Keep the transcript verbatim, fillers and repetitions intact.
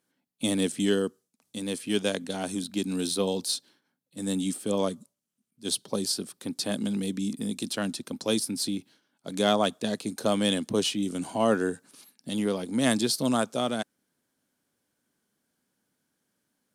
And if you're and if you're that guy who's getting results, and then you feel like this place of contentment, maybe, and it can turn to complacency, a guy like that can come in and push you even harder. And you're like, man, just when I thought I